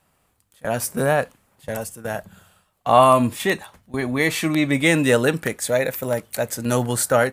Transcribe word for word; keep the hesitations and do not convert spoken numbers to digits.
Shout outs to that. Shout outs to that. Um, shit. Where where should we begin? The Olympics, right? I feel like that's a noble start.